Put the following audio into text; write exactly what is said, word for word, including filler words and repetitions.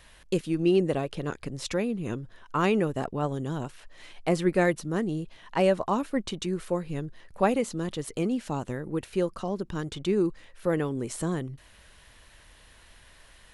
If you mean that I cannot constrain him, I know that well enough. As regards money, I have offered to do for him quite as much as any father would feel called upon to do for an only son.